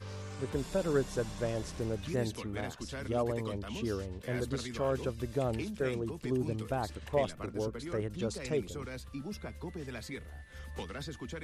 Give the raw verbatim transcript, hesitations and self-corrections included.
The Confederates advanced in a dense mass, yelling and cheering, and the discharge of the guns fairly blew them back across the works they had just taken.